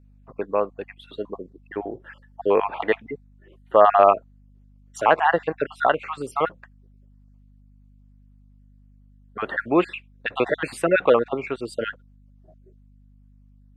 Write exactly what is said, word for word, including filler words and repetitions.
اعتقد برضه اكسسوارز باربيكيو والحاجات دي. ف ساعات عارف انت بس عارف رز السمك ما بتحبوش؟ انت ما بتحبش السمك ولا ما بتحبش رز السمك؟